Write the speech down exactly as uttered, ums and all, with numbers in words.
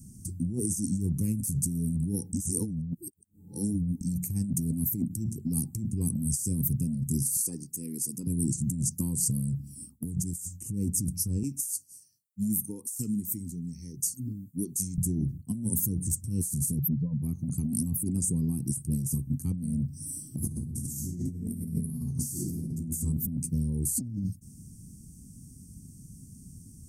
what is it you're going to do, and what is it all, all you can do? And I think people like people like myself, I don't know if there's Sagittarius, I don't know whether it's to do with star sign or just creative traits. You've got so many things on your head. Mm. What do you do? I'm not a focused person, so for example, I can come in, and I think that's why I like this place. I can come in, do something else. Mm.